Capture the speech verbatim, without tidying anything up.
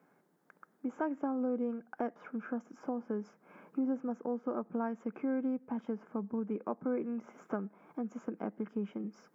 Besides downloading apps from trusted sources, users must also apply security patches for both the operating system and system applications.